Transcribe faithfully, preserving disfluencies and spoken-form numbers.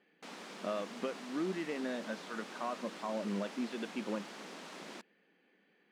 uh, but rooted in a, a sort of cosmopolitan, like these are the people in